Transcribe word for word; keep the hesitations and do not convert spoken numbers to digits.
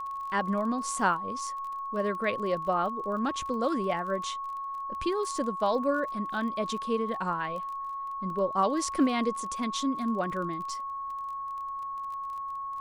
abnormal size, whether greatly above or much below the average, appeals to the vulgar and uneducated eye, and will always command its attention and wonderment.